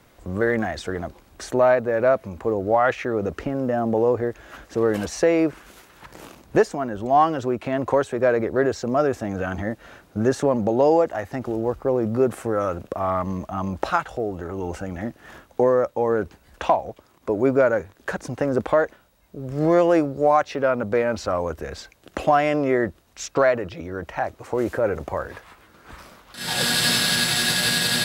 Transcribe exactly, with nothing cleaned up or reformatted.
Very nice. We're gonna slide that up and put a washer with a pin down below here. So we're gonna save this one as long as we can. Of course, we got to get rid of some other things on here. This one below it, I think will work really good for a um, um, pot holder little thing there, or, or a towel. But we've got to cut some things apart. Really watch it on the bandsaw with this. Plan your strategy, your attack, before you cut it apart.